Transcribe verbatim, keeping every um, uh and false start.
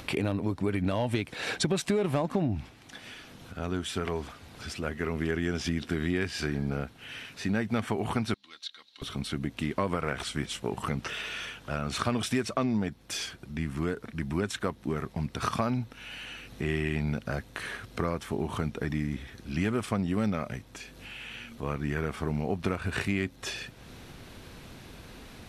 en dan ook oor die naweek. So pastoor, welkom. Hallo Cyril, het is lekker om weer eens hier te wees en uh, sien uit na vanoggend se boodskap. Ons gaan so 'n bietjie averegs wees vanoggend. Uh, ons gaan nog steeds aan met die, die boodskap oor om te gaan en ek praat vanoggend uit die lewe van Jona uit, waar die Here vir hom 'n opdrag gegee het